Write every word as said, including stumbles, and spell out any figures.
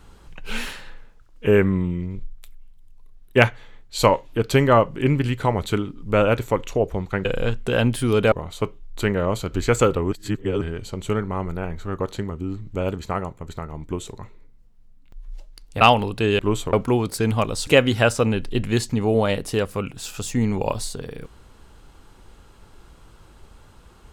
øhm, ja, så jeg tænker, inden vi lige kommer til, hvad er det, folk tror på omkring det, det antyder der. Så tænker jeg også, at hvis jeg sad derude og siger sådan synderligt meget om ernæring, så kan jeg godt tænke mig at vide, hvad er det, vi snakker om, når vi snakker om blodsukker. Ja, navnet, det er blodsukker. Blodets indhold, og så skal vi have sådan et, et vist niveau af til at forsyne vores... Øh,